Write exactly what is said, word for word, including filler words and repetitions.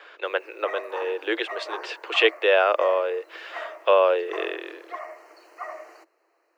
når man, når man øh, lykkes med sådan et projekt der, og, øh, og øh,